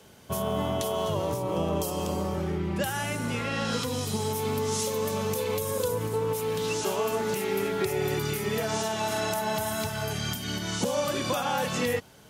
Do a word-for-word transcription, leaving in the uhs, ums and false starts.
Дай мне руку, что тебе терять, боль потерь.